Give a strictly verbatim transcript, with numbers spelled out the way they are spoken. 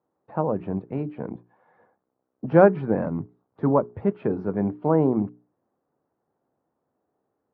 intelligent agent. Judge, then, to what pitches of inflamed